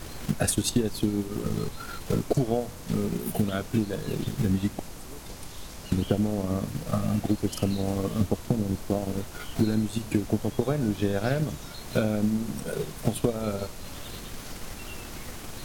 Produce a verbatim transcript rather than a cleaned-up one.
associé à ce euh, courant euh, qu'on a appelé la, la musique, qui est notamment un, un groupe extrêmement important dans l'histoire de la musique contemporaine, le G R M. Euh, François